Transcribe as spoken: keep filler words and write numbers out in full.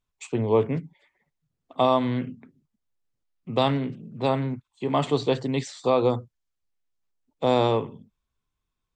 springen wollten. Ähm, dann, dann hier im Anschluss gleich die nächste Frage. Äh,